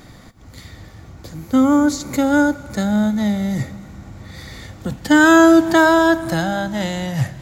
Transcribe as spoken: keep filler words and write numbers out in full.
楽しかったね、また歌ったね。